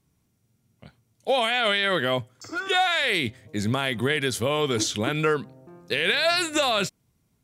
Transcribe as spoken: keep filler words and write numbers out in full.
Oh, here we go. Yay! Is my greatest foe the Slender... It is the